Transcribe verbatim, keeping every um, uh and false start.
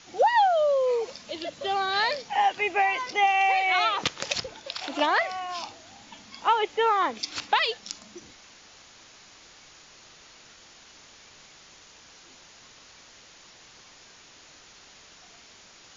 Woo! Is it still on? Happy birthday! Turn off. Is it on? Oh, it's still on. Bye!